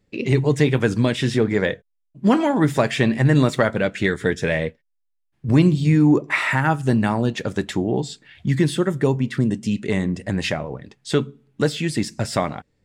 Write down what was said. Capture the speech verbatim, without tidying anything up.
It will take up as much as you'll give it. One more reflection, and then let's wrap it up here for today. When you have the knowledge of the tools, you can sort of go between the deep end and the shallow end. So let's use this asana.